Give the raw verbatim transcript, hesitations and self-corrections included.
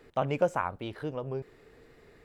ตอนนี้ก็สามปีครึ่งแล้วมึง